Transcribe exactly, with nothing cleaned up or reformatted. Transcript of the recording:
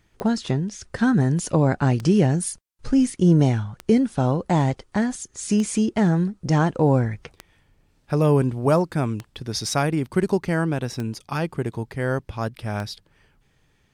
Questions, comments, or ideas, please email info at s c c m dot org. Hello and welcome to the Society of Critical Care Medicine's iCritical Care podcast.